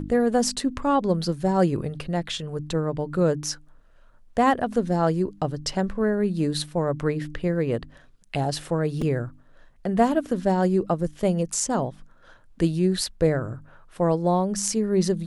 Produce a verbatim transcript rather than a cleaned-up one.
There are thus two problems of value in connection with durable goods. That of the value of a temporary use for a brief period, as for a year, and that of the value of a thing itself, the use bearer, for a long series of